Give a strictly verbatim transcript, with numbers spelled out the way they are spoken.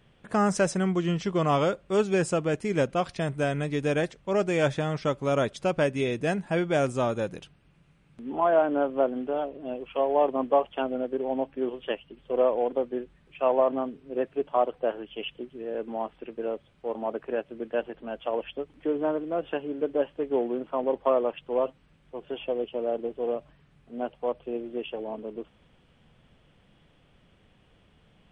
Kansəsinin bugünkü qonağı öz vəsabəti ilə dağ kəndlərinə gedərək orada yaşayan uşaqlara kitab hədiyyə edən Həbib Əlzadədir. May ayının əvvəlində e, uşaqlarla dağ kəndinə bir on-off yolu çəkdik. Sonra orada bir uşaqlarla repli tarix dərsi keçdik. E, müasir biraz formada kreativ bir dərs etməyə çalışdıq. Gözlənilməz şəkildə dəstək oldu. İnsanlar paylaşdılar. Sosial şəbəkələrdə, sonra mətbuat, televiziya işəlandırdı.